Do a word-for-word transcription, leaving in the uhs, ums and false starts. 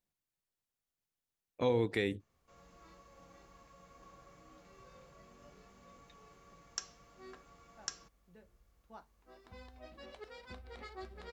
Ok, Un, deux, trois.